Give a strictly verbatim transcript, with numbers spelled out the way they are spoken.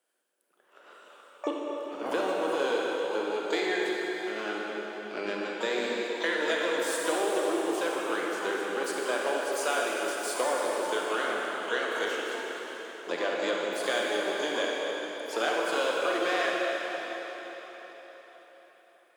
The villain with the, the, the beard, um, and then they, apparently that villain stole the ruthless evergreens. There's a risk of that whole society just starving because they're ground, ground fishers. They got to be up in the sky to be able to do that. So that was uh, pretty bad.